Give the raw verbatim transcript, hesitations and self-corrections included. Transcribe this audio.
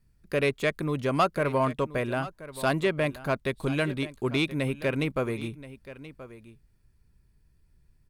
ਕਰੇ ਚੈੱਕ ਨੂੰ ਜਮ੍ਹਾਂ ਕਰਵਾਉਣ ਤੋਂ ਪਹਿਲਾਂ ਸਾਂਝੇ ਬੈਂਕ ਖਾਤੇ ਖੁੱਲ੍ਹਣ ਦੀ ਉਡੀਕ ਨਹੀਂ ਕਰਨੀ ਪਵੇਗੀ।